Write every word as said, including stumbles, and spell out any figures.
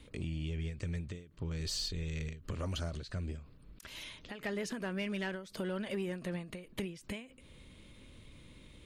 y evidentemente pues, eh, pues vamos a darles cambio. La alcaldesa también, Milagros Tolón, evidentemente triste.